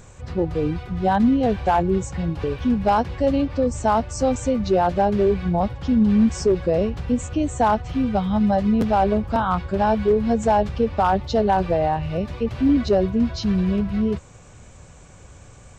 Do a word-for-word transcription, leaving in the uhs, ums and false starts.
हो गई, यानी अड़तालीस घंटे की बात करें तो सात सौ से ज्यादा लोग मौत की नींद सो गए। इसके साथ ही वहां मरने वालों का आंकड़ा दो हज़ार के पार चला गया है। इतनी जल्दी चीन में भी